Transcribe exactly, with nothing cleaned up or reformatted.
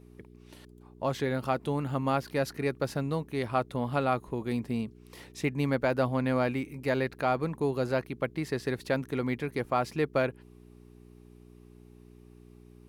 Australian खातून Hamas के अस्करियत पसंदों के हाथों हलाक हो गई थीं। सिडनी में पैदा होने वाली गैलेट कार्बन को गजा की पट्टी से सिर्फ चंद किलोमीटर के फासले पर